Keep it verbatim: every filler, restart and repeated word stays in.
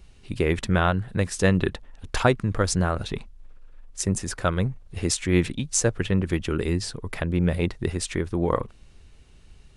He gave to man an extended, a Titan personality. Since his coming, the history of each separate individual is, or can be made, the history of the world.